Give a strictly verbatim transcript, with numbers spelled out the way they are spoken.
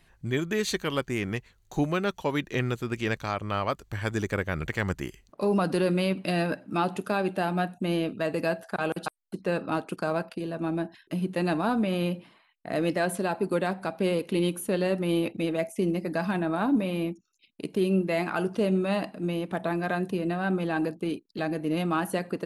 නිර්දේශ කරලා තියෙන්නේ කුමන කොවිඩ් එන්නතද කියන කාරණාවත් පැහැදිලි කරගන්නට කැමතියි. ඔව් මధుර මේ මාතෘකාව ඉතාමත් මේ වැදගත් කාලෝචිත මාතෘකාවක් කියලා මම හිතනවා. මේ මේ දවස්වල අපි ගොඩක් අපේ ක්ලිනික්ස් වල මේ මේ වැක්සින් එක ගහනවා. මේ ඉතින් දැන් අලුතෙන්ම මේ පටන් ගන්න තියෙනවා මේ ළඟදී ළඟදී නේ මාසයක් විතර